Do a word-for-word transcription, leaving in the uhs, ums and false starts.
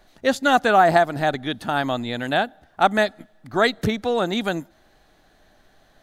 It's not that I haven't had a good time on the internet. I've met great people and even